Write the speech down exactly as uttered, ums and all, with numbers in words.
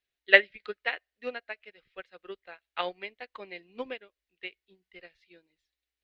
La dificultad de un ataque de fuerza bruta aumenta con el número de iteraciones.